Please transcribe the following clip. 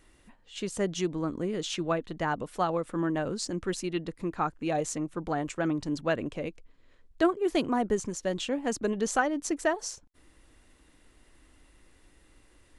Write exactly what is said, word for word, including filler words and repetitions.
she said jubilantly as she wiped a dab of flour from her nose and proceeded to concoct the icing for Blanche Remington's wedding cake. "Don't you think my business venture has been a decided success?"